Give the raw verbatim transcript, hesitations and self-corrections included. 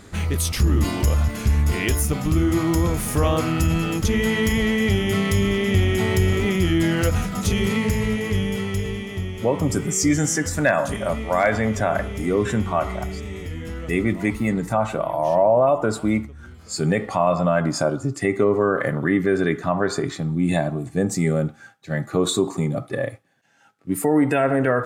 It's true, it's the Blue Frontier. Welcome to the season six finale of Rising Tide, the Ocean Podcast. David, Vicky, and Natasha are all out this week, so Nick Paz and I decided to take over and revisit a conversation we had with Vince Ewan during Coastal Cleanup Day. But before we dive into our